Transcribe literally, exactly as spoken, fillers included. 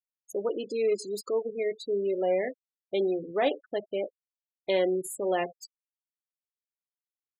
So what you do is you just go over here to your layer and you right click it and select